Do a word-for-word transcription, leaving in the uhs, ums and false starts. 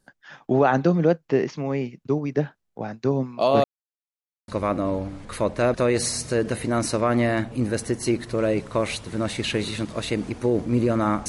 وعندهم الواد اسمه ايه دوي ده، وعندهم O, Kowaną kwotę. To jest dofinansowanie inwestycji, której koszt wynosi sześćdziesiąt osiem i pół miliona